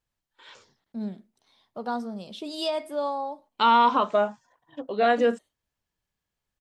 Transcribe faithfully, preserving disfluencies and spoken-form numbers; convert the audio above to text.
嗯，我告诉你是椰子哦。啊，好吧，我刚刚就